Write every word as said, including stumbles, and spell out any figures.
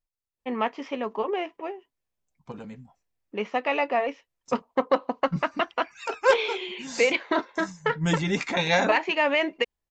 El macho se lo come después. Por lo mismo. Le saca la cabeza. Sí. Pero... ¿Me querés cagar? Básicamente,